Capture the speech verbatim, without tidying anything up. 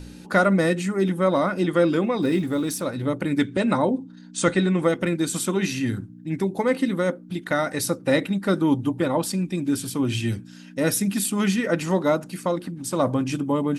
O cara médio, ele vai lá, ele vai ler uma lei, ele vai ler, sei lá, ele vai aprender penal, só que ele não vai aprender sociologia. Então, como é que ele vai aplicar essa técnica do, do penal sem entender sociologia? É assim que surge advogado que fala que, sei lá, bandido bom é bandido